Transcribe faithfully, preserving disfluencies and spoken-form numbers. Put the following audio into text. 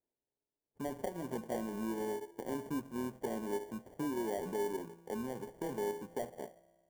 From a technical point of view, the M P three standard is completely outdated, and yet the server is successful.